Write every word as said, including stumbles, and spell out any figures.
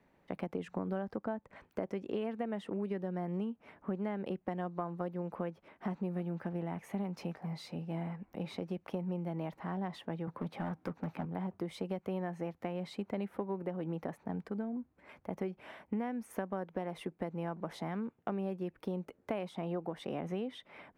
és gondolatokat, tehát, hogy érdemes úgy oda menni, hogy nem éppen abban vagyunk, hogy hát mi vagyunk a világ szerencsétlensége, és egyébként mindenért hálás vagyok, hogyha adtok nekem lehetőséget, én azért teljesíteni fogok, de hogy mit, azt nem tudom. Tehát, hogy nem szabad belesüppedni abba sem, ami egyébként teljesen jogos érzés,